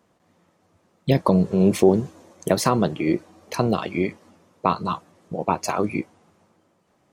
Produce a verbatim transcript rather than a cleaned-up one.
一共五款，有三文魚、吞拿魚、白鰾和八爪魚